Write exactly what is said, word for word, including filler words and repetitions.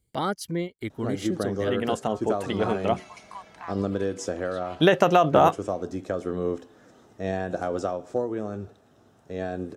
पाच मे एकोणीसशे चौऱ्याण्णव har stannat på trehundra. Unlimited Sahara. Lätt att ladda. With all the decals removed, and I was out four wheeling, and